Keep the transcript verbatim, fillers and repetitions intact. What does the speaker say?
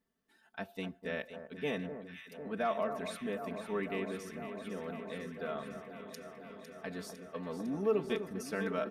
I think that, again, without Arthur Smith and Corey Davis, and, you know, and, and um, I just, I'm a little bit concerned about